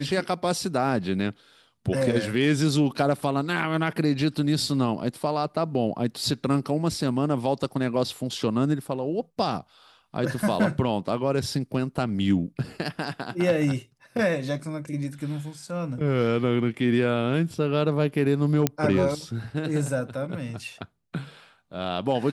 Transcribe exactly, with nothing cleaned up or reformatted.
tem a capacidade, né? Porque é. às vezes o cara fala, não, eu não acredito nisso não. Aí tu fala, ah, tá bom. Aí tu se tranca uma semana, volta com o negócio funcionando, ele fala, opa! Aí tu fala, pronto, agora é cinquenta mil. E aí? É, já que você não acredita que não funciona. É, não, não queria antes, agora vai querer no meu preço. Agora, exatamente. Ah, bom, vou